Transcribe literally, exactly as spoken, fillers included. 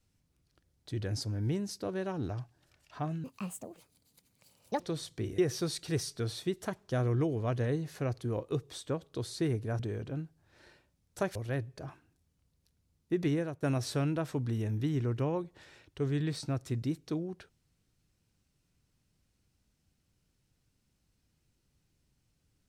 Ty den som är minst av er alla, han är stor. Låt oss be. Jesus Kristus, vi tackar och lovar dig för att du har uppstått och segrat döden. Tack för att rädda. Vi ber att denna söndag får bli en vilodag då vi lyssnar till ditt ord.